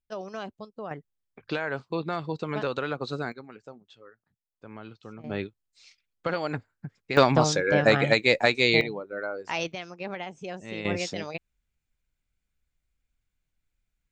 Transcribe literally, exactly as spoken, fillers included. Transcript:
uno es puntual. Claro, jus- no, justamente Bueno, otra de las cosas también que molesta mucho, ¿verdad? El tema de los turnos sí, médicos. Pero bueno, ¿qué vamos a todo un hacer, verdad? Hay que, tema. hay que, hay que ir Sí. igual, ¿verdad? A veces. Ahí tenemos que esperar sí o sí, Eh, porque sí. tenemos que